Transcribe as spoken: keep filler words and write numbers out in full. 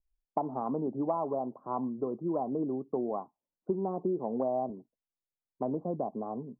ปัญหามันอยู่ที่ว่าแวนทำโดยที่แวนไม่รู้ตัวซึ่งหน้าที่ของแวนมันไม่ใช่แบบนั้น